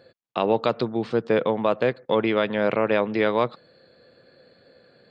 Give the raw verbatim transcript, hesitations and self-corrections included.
Abokatu bufete on batek hori baino errore handiagoak